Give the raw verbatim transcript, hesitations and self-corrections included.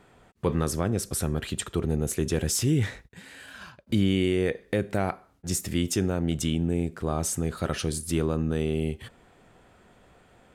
под названием «Спасаем архитектурное наследие России». И это действительно медийный, классный, хорошо сделанный